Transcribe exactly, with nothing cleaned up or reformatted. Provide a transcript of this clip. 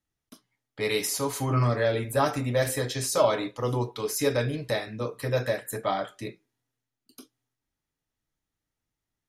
Per esso furono realizzati diversi accessori, prodotto sia da Nintendo che da terze parti.